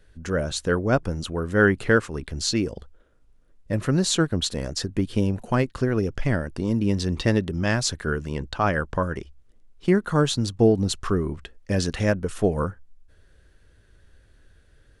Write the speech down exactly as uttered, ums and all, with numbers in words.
dress, their weapons were very carefully concealed, and from this circumstance it became quite clearly apparent the Indians intended to massacre the entire party. Here Carson's boldness proved, as it had before,